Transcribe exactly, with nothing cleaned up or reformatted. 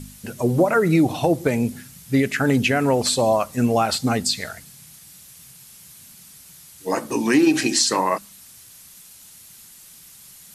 What are you hoping the Attorney General saw in last night's hearing? Well, I believe he saw